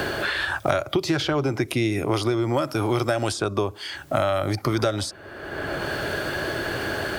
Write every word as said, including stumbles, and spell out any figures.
Тут є ще один такий важливий момент. Вернемося до відповідальності.